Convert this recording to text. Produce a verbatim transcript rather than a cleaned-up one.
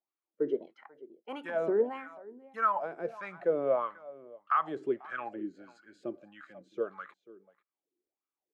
Virginia Tech. Any yeah, concern there? You know, I, I think uh, obviously penalties is, is something you can certainly